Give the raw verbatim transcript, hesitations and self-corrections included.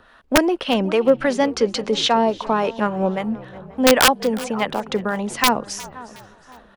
When they came, they were presented to the shy, quiet young woman whom they had often seen at Doctor Burney's house.